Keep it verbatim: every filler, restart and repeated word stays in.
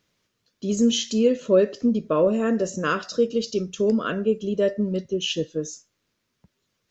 Diesem Stil folgten die Bauherren des nachträglich dem Turm angegliederten Mittelschiffes.